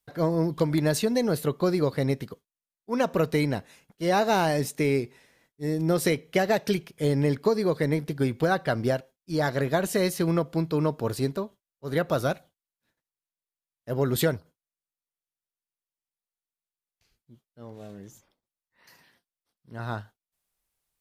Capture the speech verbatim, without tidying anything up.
combinación de nuestro código genético, una proteína que haga, este, eh, no sé, que haga clic en el código genético y pueda cambiar y agregarse a ese uno punto uno por ciento, ¿podría pasar? Evolución. No mames. Ajá.